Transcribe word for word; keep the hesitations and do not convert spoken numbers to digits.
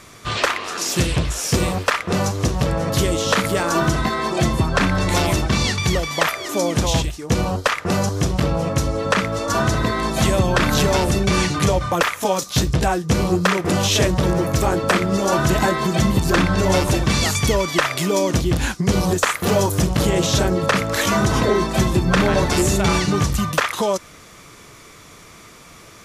Global Forge. Yo, yo, Global Forge dal millenovecentonovantanove al duemilanove. Storie, glorie, mille strofe, dieci anni di crew, oltre le mode, molti di cotte.